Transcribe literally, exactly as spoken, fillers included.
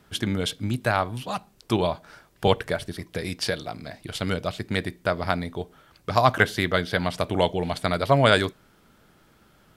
myös mitä vattua podcasti sitten itsellämme, jossa me taas sitten mietitään vähän, niin kuin, vähän aggressiivisemmasta tulokulmasta näitä samoja juttuja.